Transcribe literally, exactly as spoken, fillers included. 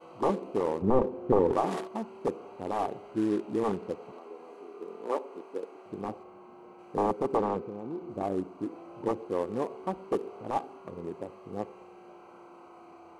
ご章の今日ははち節からじゅうよん節までの部分を見ていきます。ペテロの手紙だいいちご章のはち節からお読みいたします。